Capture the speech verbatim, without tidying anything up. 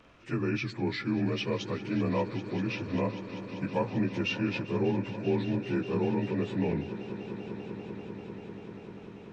και δεήσεις του οσίου μέσα στα κείμενά του πολύ συχνά υπάρχουν οικεσίες υπερ όλου του κόσμου και υπερ όλων των εθνών.